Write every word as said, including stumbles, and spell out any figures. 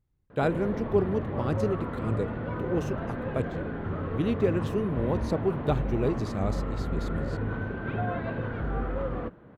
ٹایلرن چھُ کوٚرمُت پانژِ لٹہِ خاندر تہٕ اوسُکھ اکھ بچہِ وِلی ٹیلر سُنٛد موت سپُد دہَ جُلایی زٕساس عیسوی یَس منٛز۔